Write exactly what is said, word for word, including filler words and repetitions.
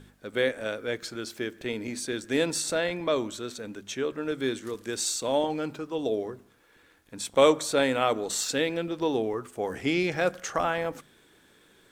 of Exodus fifteen. He says, "Then sang Moses and the children of Israel this song unto the Lord, and spoke, saying, I will sing unto the Lord, for he hath triumphed